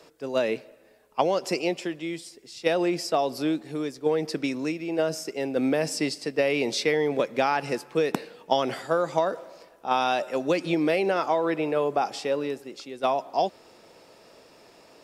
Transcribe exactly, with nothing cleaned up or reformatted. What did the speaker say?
delay, I want to introduce Shelly Salzuk, who is going to be leading us in the message today and sharing what God has put on her heart. Uh, what you may not already know about Shelly is that she is all, all